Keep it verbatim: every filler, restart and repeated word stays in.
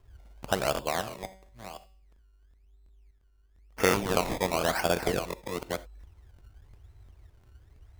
الأربعة يرغبون على حركة